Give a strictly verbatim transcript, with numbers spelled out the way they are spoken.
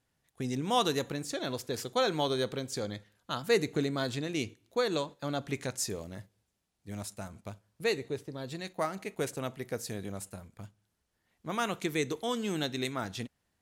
Quindi il modo di apprensione è lo stesso. Qual è il modo di apprensione? Ah, vedi quell'immagine lì? Quello è un'applicazione di una stampa. Vedi questa immagine qua? Anche questa è un'applicazione di una stampa. Man mano che vedo ognuna delle immagini,